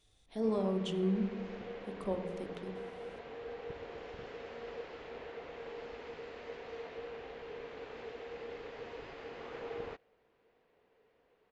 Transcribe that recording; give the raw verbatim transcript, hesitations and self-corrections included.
Hello, June, he called thickly.